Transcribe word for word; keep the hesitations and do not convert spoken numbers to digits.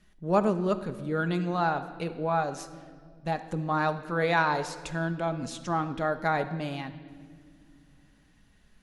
What a look of yearning love it was that the mild gray eyes turned on the strong dark-eyed man.